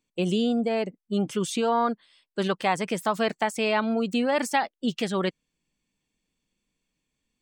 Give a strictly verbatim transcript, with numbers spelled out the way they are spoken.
el INDER, inclusión, pues lo que hace que esta oferta sea muy diversa y que sobre